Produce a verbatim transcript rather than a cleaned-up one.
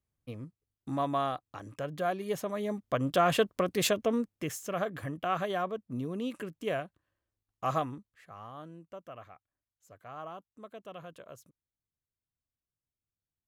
मम अन्तर्जालीयसमयं पञ्चाशत् प्रतिशतं तिस्रः घण्टाः यावत् न्यूनीकृत्य अहं शान्ततरः, सकारात्मकतरः च अस्मि।